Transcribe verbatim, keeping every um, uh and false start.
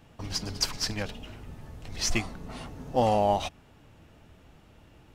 Wir müssen, damit es funktioniert. Nämlich das Ding. Oh.